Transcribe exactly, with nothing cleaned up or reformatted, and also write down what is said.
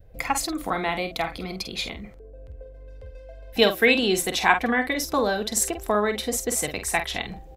Custom formatted documentation. Feel free to use the chapter markers below to skip forward to a specific section.